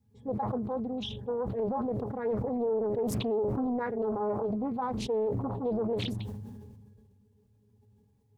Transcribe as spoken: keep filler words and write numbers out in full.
taką podróż po, w ogóle po krajach Unii Europejskiej kulinarną odbywać, kuchnię w ogóle wszystkich